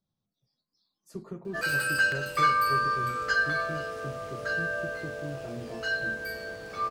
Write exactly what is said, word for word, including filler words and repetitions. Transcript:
Zuckerguss auf die Platte oder den Kuchen sind für Kuchenkuchen beim Backen.